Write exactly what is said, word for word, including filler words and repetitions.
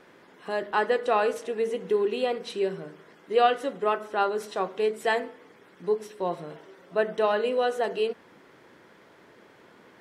her other toys to visit Dolly and cheer her. They also brought flowers, chocolates and books for her. But Dolly was again